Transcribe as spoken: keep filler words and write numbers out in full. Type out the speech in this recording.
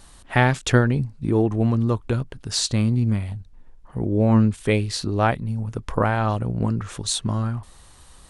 Half turning, the old woman looked up at the standing man, her worn face lightening with a proud and wonderful smile.